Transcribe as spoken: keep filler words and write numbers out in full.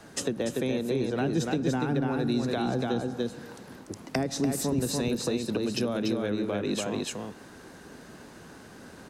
that that fan is. And I just think that I'm one of these guys that's actually from the same place that the majority of everybody is from.